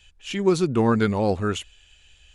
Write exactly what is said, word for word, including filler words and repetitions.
She was adorned in all her